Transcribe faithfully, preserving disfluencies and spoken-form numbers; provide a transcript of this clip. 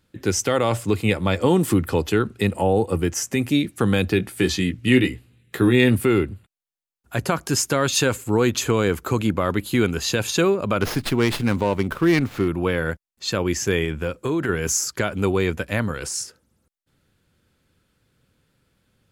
to start off looking at my own food culture in all of its stinky, fermented, fishy beauty. Korean food. I talked to star chef Roy Choi of Kogi Barbecue and The Chef Show about a situation involving Korean food where, shall we say, the odorous got in the way of the amorous.